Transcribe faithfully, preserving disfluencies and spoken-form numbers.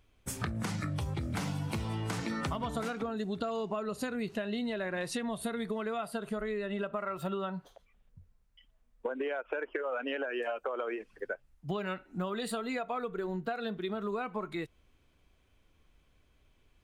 Vamos a hablar con el diputado Pablo Cervi, está en línea, le agradecemos. Cervi, ¿cómo le va? Sergio Rey y Daniela Parra lo saludan. Buen día, Sergio, Daniela y a toda la audiencia. ¿Qué tal? Bueno, nobleza obliga, Pablo, preguntarle en primer lugar porque